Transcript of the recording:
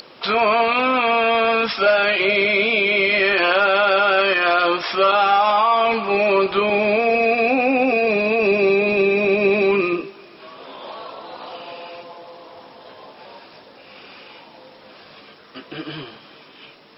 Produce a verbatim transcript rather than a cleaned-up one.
فإياي فاعبدون.